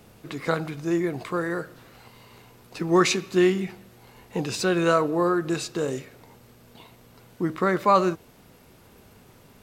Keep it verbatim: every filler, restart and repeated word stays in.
to come to thee in prayer, to worship thee, and to study thy word this day. We pray, Father,